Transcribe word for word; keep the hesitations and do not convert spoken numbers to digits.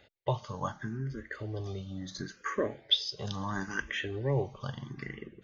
Bottle weapons are commonly used as props in live-action role-playing games.